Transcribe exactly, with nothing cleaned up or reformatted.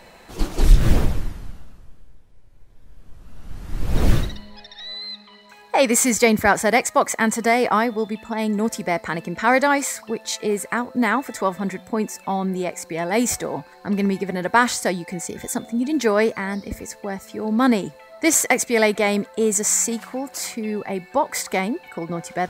Hey, this is Jane for Outside Xbox, and today I will be playing Naughty Bear Panic in Paradise, which is out now for twelve hundred points on the X B L A store. I'm going to be giving it a bash so you can see if it's something you'd enjoy and if it's worth your money. This X B L A game is a sequel to a boxed game called Naughty Bear